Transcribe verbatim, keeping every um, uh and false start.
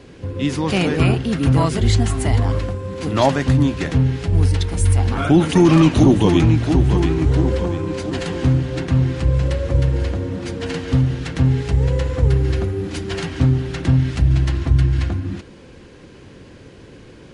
Izložbe, te ve i video, pozorišna scena, nove knjige, muzička scena, kulturni krugovi, krugovi, krugovi.